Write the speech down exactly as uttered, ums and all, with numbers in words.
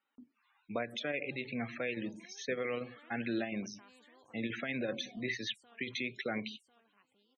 But try editing a file with several hundred lines and you'll find that this is pretty clunky.